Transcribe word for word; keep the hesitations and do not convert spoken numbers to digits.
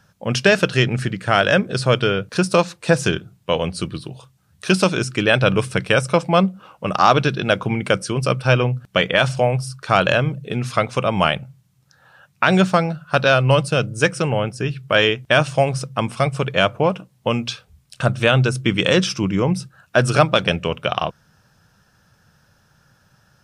Und stellvertretend für die K L M ist heute Christoph Kessel bei uns zu Besuch. Christoph ist gelernter Luftverkehrskaufmann und arbeitet in der Kommunikationsabteilung bei Air France K L M in Frankfurt am Main. Angefangen hat er neunzehnhundertsechsundneunzig bei Air France am Frankfurt Airport und hat während des B W L-Studiums als Rampagent dort gearbeitet.